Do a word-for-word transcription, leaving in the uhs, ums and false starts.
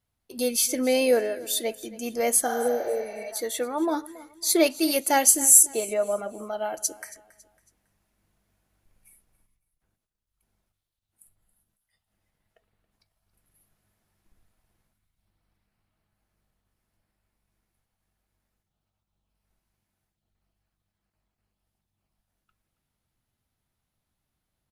geliştirmeye yoruyorum. Sürekli dil vesaire öğrenmeye çalışıyorum ama sürekli yetersiz geliyor bana bunlar artık.